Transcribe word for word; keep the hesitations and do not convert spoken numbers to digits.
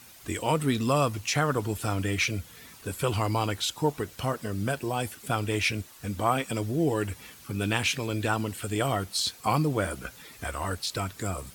the Audrey Love Charitable Foundation, the Philharmonic's corporate partner MetLife Foundation, and buy an award from the National Endowment for the Arts on the web at arts dot gov.